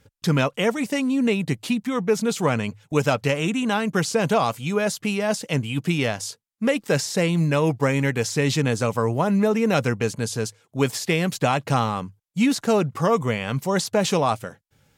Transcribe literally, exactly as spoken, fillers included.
to mail everything you need to keep your business running with up to eighty-nine percent off U S P S and U P S. Make the same no-brainer decision as over one million other businesses with Stamps dot com. Use code PROGRAM for a special offer.